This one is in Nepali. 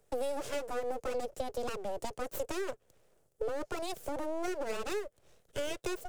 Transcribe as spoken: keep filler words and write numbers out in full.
व्यवहार गर्नुपर्ने केटीलाई भेटेपछि त म पनि फुरुङ्ग भएर आकाश